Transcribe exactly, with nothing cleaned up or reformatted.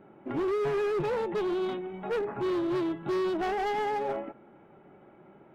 जिंदगी उसी की है।